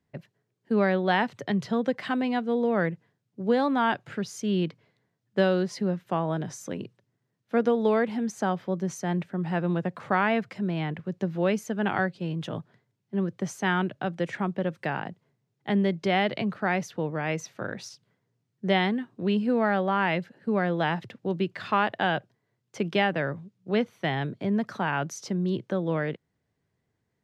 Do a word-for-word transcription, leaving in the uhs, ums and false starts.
who are left until the coming of the Lord will not precede those who have fallen asleep. For the Lord himself will descend from heaven with a cry of command, with the voice of an archangel, and with the sound of the trumpet of God. And the dead in Christ will rise first. Then we who are alive, who are left, will be caught up together with them in the clouds to meet the Lord